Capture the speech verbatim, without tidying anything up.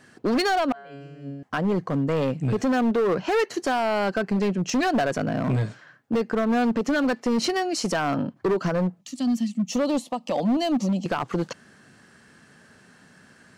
우리나라만 아닐 건데 네. 베트남도 해외 투자가 굉장히 좀 중요한 나라잖아요. 네. 근데 그러면 베트남 같은 신흥 시장으로 가는 투자는 사실 좀 줄어들 수밖에 없는 분위기가 앞으로도